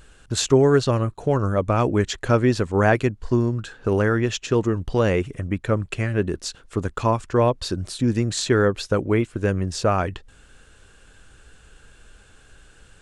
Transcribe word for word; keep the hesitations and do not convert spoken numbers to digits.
The store is on a corner about which coveys of ragged-plumed, hilarious children play and become candidates for the cough drops and soothing syrups that wait for them inside.